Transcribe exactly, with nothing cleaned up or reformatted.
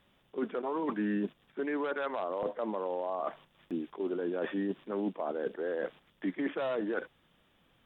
ဟိုကျွန်တော်တို့ဒီဆွေးနွေးပွဲထဲမှာတော့တမတော်ကဒီကိုယ်တည်းရရှိနှုတ်ပါတဲ့အတွက်ဒီကိစ္စရက်